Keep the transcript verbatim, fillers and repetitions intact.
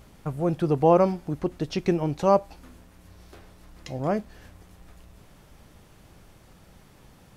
I've went to the bottom. We put the chicken on top. All right.